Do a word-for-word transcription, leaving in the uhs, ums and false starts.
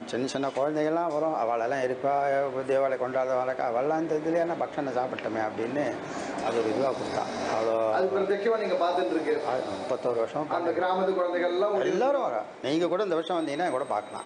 சின்ன சின்ன குழந்தைகள்லாம் வரும், அவளெல்லாம் இருப்பா, தேவாலய கொண்டாடுறவங்களுக்கு அவெல்லாம் இந்த இதுல என்ன பக்ஷனை சாப்பிட்டோமே அப்படின்னு அது ஒரு இதுவாக கொடுத்தா. அவ்வளோ நீங்கள் பார்த்துட்டு இருக்கு முப்பத்தோரு வருஷம் அந்த கிராமத்து குழந்தைகள்லாம் எல்லாரும் வர. நீங்கள் கூட இந்த வருஷம் வந்தீங்கன்னா கூட பார்க்கலாம்.